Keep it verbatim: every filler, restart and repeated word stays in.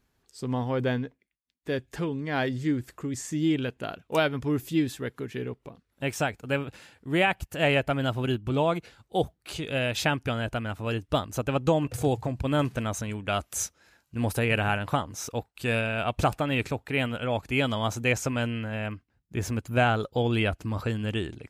Så man har ju den, det tunga Youth Crew-sigillet där. Och även på Refuse Records i Europa. Exakt. Och det, React är ett av mina favoritbolag och eh, Champion är ett av mina favoritband. Så att det var de två komponenterna som gjorde att nu måste jag ge det här en chans. Och eh, plattan är ju klockren rakt igenom. Alltså det är som en... Eh, Det är som ett väloljat maskineri.